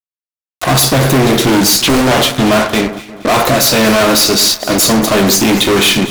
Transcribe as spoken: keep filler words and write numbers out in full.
Prospecting includes geological mapping, rock assay analysis, and sometimes the intuition